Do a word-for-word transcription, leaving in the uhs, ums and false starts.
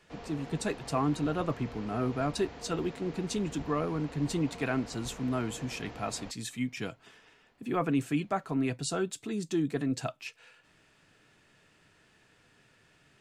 If you could take the time to let other people know about it so that we can continue to grow and continue to get answers from those who shape our city's future. If you have any feedback on the episodes, please do get in touch.